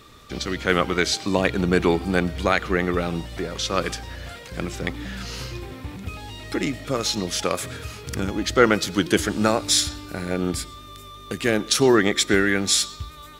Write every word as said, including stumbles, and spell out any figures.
And so we came up with this light in the middle and then black ring around the outside kind of thing. Pretty personal stuff. Uh, we experimented with different nuts, and again, touring experience.